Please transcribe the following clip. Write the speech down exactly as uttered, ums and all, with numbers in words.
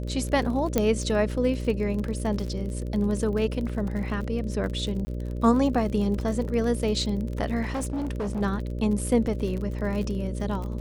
She spent whole days joyfully figuring percentages and was awakened from her happy absorption only by the unpleasant realization that her husband was not in sympathy with her ideas at all.